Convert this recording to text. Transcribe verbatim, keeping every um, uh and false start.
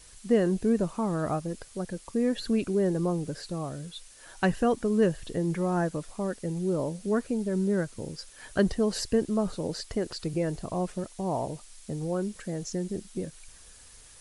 Then, through the horror of it, like a clear sweet wind among the stars, I felt the lift and drive of heart and will working their miracles until spent muscles tensed again to offer all in one transcendent gift.